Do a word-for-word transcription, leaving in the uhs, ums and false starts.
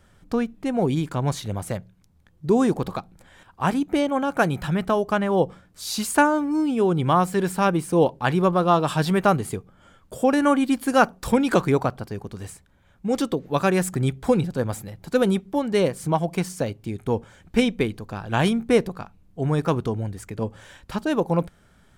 と言ってもいいかもしれません。どういうことか。アリペイの中に貯めたお金を資産運用に回せるサービスをアリババ側が始めたんですよ。これの利率がとにかく良かったということです。もうちょっと分かりやすく日本に例えますね。例えば日本でスマホ決済っていうと PayPay とか ラインペイ とか思い浮かぶと思うんですけど、例えばこの